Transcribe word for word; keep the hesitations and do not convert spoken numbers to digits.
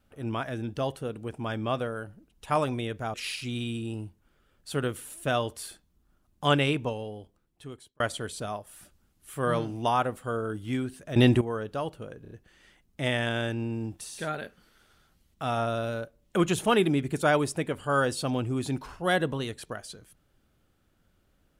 in my as an adulthood with my mother telling me about she sort of felt unable to express herself for mm. a lot of her youth and into her adulthood. And got it. Uh, which is funny to me because I always think of her as someone who is incredibly expressive.